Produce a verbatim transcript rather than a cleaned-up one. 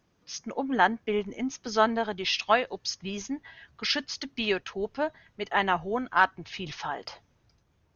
Im Umland bilden insbesondere die Streuobstwiesen geschützte Biotope mit einer hohen Artenvielfalt.